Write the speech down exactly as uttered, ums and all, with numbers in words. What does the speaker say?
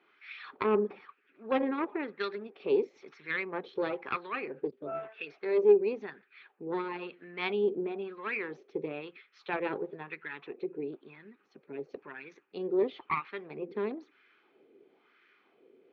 Um, when an author is building a case, it's very much like a lawyer who's building a case. There is a reason why many, many lawyers today start out with an undergraduate degree in, surprise, surprise, English, often, many times.